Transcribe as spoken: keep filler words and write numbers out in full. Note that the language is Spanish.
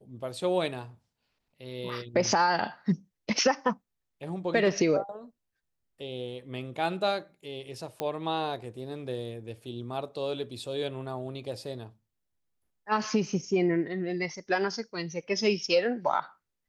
Me pareció buena. Eh, Pesada, pesada, es un pero poquito sí, bueno. pesada. Eh, me encanta eh, esa forma que tienen de, de filmar todo el episodio en una única escena. Ah, sí, sí, sí, en, en- en ese plano secuencia que se hicieron, ¡buah!